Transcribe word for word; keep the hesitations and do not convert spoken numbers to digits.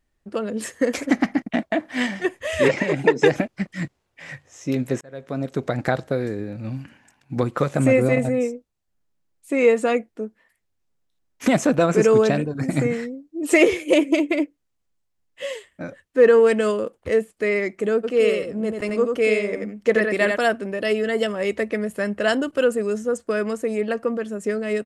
McDonald's. Sí, o sea, sí, empezar a poner tu pancarta de, ¿no? Boicota Sí, sí, McDonald's. sí. Sí, exacto. Eso estamos Pero bueno, escuchando. sí, sí. Ah, Pero bueno, este, creo Creo que que me me tengo tengo que, que, que que retirar retirar. para atender ahí una llamadita que me está entrando, pero si gustas podemos seguir la conversación ahí